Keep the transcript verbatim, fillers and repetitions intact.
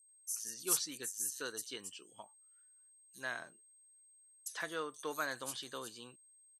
紫又是一个紫色的建筑哈，那它就多半的东西都已经